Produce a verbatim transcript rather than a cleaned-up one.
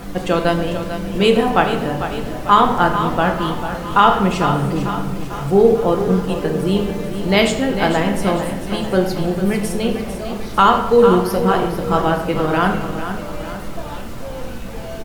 चौदह में मेधा पाटीदार आम आदमी पार्टी आप में शामिल हुई। वो और उनकी तंजीम national alliance of peoples movements ने आपको लोकसभा इंतखाबात के दौरान